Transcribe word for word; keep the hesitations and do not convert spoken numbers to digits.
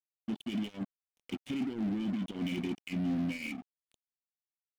this video, a table will be donated in your name.